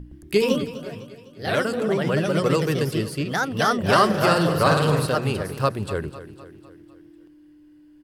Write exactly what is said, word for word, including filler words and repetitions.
King లడఖ్ను మళ్ళీ బలోపేతం చేసి నామ్గ్యాల్ రాజవంశాన్ని స్థాపించాడు.